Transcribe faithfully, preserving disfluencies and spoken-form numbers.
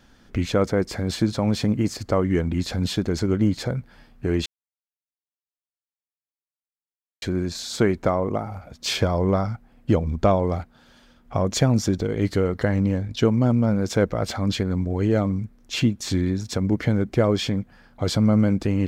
比较在城市中心一直到远离城市的这个历程，有一些就是隧道啦、桥啦、甬道啦，好，这样子的一个概念，就慢慢的再把场景的模样、气质、整部片的调性，好像慢慢定义